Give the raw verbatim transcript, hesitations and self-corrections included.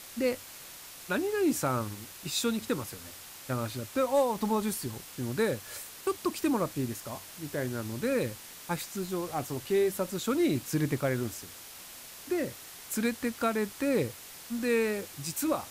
で、何々さん一緒に来てますよねって話になって、ああ、友達ですよっていうので、ちょっと来てもらっていいですかみたいなので、派出所、あ、その警察署に連れてかれるんですよ。で、連れてかれて、で、実は